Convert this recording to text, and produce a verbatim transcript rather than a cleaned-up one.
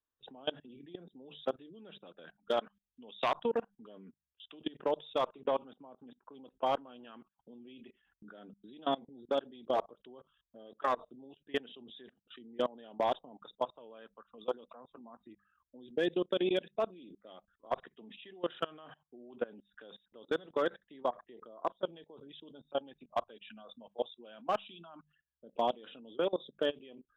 tas maina ikdienas mūsu sadzīvi universitātē. Gan no satura, gan studiju procesā, tik daudz mēs mācāmies par klimata pārmaiņām un vidi, gan zinātnes darbībā par to, kāds mūsu pienesums ir šīm jaunajām vārsmām, kas pasaulē ir par šo zaļo transformāciju. Un visbeidzot arī ar sadzīvi, kā atkritumu šķirošana, ūdens, kas daudz energoefektīvāk tiek apsaimniekot, visu ūdens saimniecību, atteikšanās no fosilējām mašīnām, pāriešana uz velosipēdiem,